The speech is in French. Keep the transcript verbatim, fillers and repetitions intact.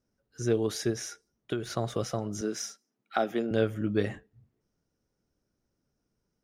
zéro six deux cent soixante-dix à Villeneuve-Loubet